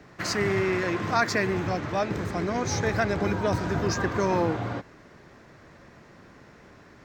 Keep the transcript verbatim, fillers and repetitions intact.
Άξια είναι το Advan προφανώς. Είχαν πολύ πιο αθλητικούς και πιο